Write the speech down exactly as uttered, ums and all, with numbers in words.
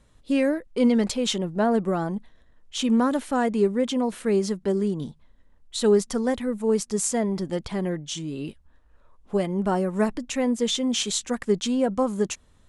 Here, in imitation of Malibran, she modified the original phrase of Bellini, so as to let her voice descend to the tenor G, when by a rapid transition she struck the G above the